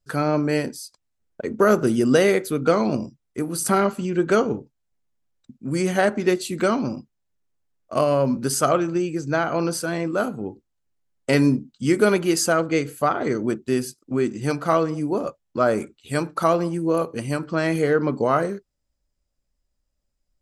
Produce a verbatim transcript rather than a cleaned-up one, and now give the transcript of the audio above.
comments. Like, brother, your legs were gone. It was time for you to go. We're happy that you're gone. Um, the Saudi League is not on the same level. And you're going to get Southgate fired with this, with him calling you up. Like, him calling you up and him playing Harry Maguire.